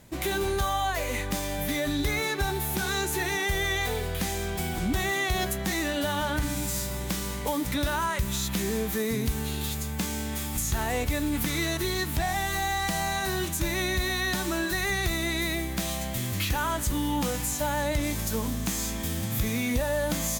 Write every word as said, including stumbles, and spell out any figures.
Neu, wir leben Physik mit Bilanz und Gleichgewicht. Zeigen wir die Welt im Licht. Karlsruhe zeigt uns, wie es